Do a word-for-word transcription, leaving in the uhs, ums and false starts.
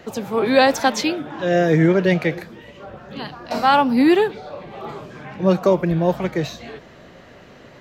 Wat er voor u uit gaat zien? Uh, huren, denk ik. Ja, en waarom huren? Omdat het kopen niet mogelijk is.